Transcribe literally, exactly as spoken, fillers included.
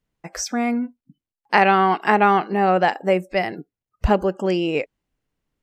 X ring. I don't I don't know that they've been publicly